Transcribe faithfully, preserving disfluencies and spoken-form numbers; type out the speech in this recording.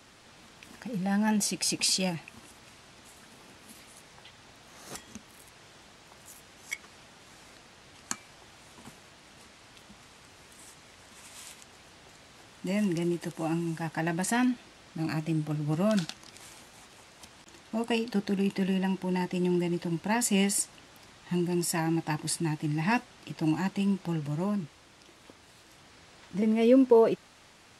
Kailangan siksik siya. Then, ganito po ang kakalabasan ng ating pulburon. Okay, tutuloy-tuloy lang po natin yung ganitong process hanggang sa matapos natin lahat itong ating pulburon. Then, ngayon po,